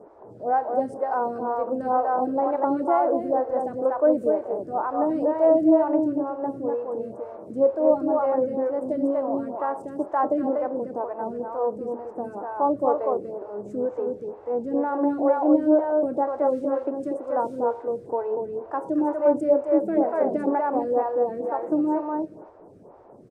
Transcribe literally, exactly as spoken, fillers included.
ওরা জাস্ট যেগুলো অনলাইনে পাওয়া যায় ওগুলো জাস্ট আপলোড করে দিয়েছে। তো আমরা এটা নিয়ে অনেক চিন্তাভাবনা করেছি, যেহেতু আমাদের বিজনেসটা নিয়ে ট্রাস্ট খুব তাড়াতাড়ি বিল্ড আপ করতে হবে, না হলে তো বিজনেসটা ফল করবে শুরুতেই। তো এর জন্য আমরা অরিজিনাল প্রোডাক্টের অরিজিনাল পিকচার্সগুলো আমরা আপলোড করি। কাস্টমারের যে প্রেফারেন্স এটা আমরা খেয়াল রাখি, সবসময়